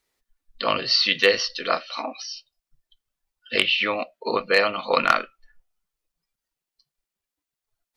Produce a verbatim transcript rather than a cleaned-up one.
dans le sud-est de la France, région Auvergne-Rhône-Alpes.